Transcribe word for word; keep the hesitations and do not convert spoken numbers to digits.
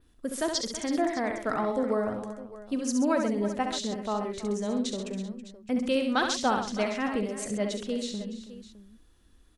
With such a tender heart for all the world, he was more than an affectionate father to his own children, and gave much thought to their happiness and education.